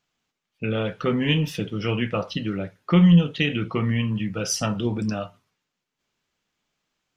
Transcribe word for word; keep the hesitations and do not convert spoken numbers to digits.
La commune fait aujourd'hui partie de la communauté de communes du Bassin d'Aubenas.